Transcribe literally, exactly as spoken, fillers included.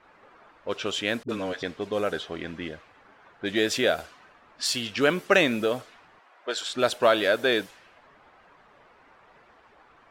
ochocientos, novecientos dólares hoy en día. Entonces yo decía, si yo emprendo, pues las probabilidades de